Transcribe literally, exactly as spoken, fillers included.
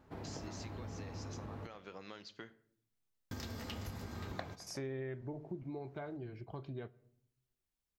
C'est quoi? Ça sent un peu l'environnement un petit peu? C'est beaucoup de montagnes. Je crois qu'il y a